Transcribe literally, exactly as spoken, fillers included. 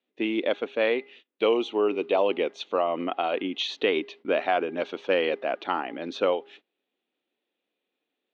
the F F A, those were the delegates from uh, each state that had an F F A at that time. And so